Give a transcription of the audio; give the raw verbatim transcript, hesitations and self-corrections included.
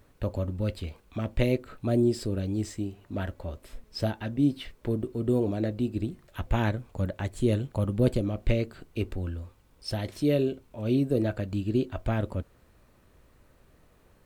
to kod boche mapek manyiso ranyisi mar koth. Saa abich pod odong' mana digri apar kod achiel kod boche mapek e polo. Saa achiel oidho nyaka digri apar kod